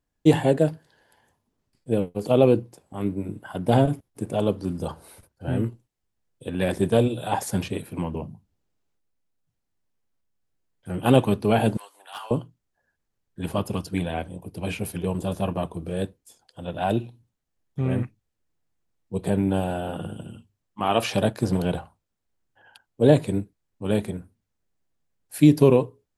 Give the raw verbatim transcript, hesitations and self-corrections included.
اي حاجه لو اتقلبت عن حدها تتقلب ضدها. مم. تمام. الاعتدال احسن شيء في الموضوع. تمام. انا كنت واحد مدمن قهوه لفتره طويله، يعني كنت بشرب في اليوم ثلاث اربع كوبايات على الاقل. مم. تمام. وكان آه، ما اعرفش اركز من غيرها. ولكن ولكن في طرق